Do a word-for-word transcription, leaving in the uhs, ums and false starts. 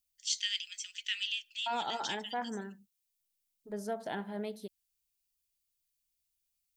تشتغلي، ما انت ممكن تعملي اتنين اه ولا اه انا تشوفي الجزء. فاهمة. بالظبط انا فاهماكي.